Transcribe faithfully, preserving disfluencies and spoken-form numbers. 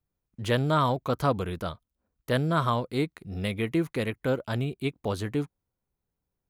जेन्ना हांव कथा बरयतां, तेन्ना हांव एक नॅगेटिव्ह कॅरॅक्टर आनी एक पॉजिटिव्ह